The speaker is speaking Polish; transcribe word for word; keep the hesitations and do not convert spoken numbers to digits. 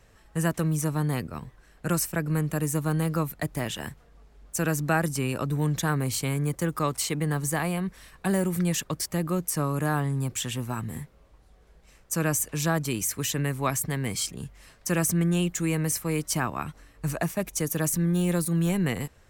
zatomizowanego, rozfragmentaryzowanego w eterze. Coraz bardziej odłączamy się nie tylko od siebie nawzajem, ale również od tego, co realnie przeżywamy. Coraz rzadziej słyszymy własne myśli, coraz mniej czujemy swoje ciała, w efekcie coraz mniej rozumiemy,